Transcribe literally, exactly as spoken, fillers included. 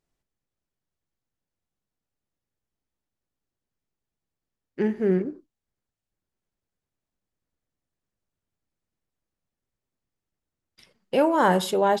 Uhum. Eu acho, eu acho.